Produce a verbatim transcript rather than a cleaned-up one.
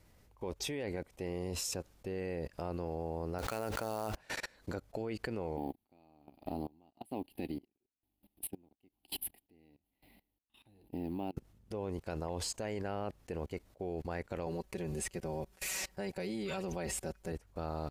こう昼夜逆転しちゃって、あのなかなか学校行くのがあの、まあ、朝起きたりするのが結構きつくて、はいえー、まあどうにか直したいなーってのは結構前から思ってるんですけど、何かいいアドバイスだったりとか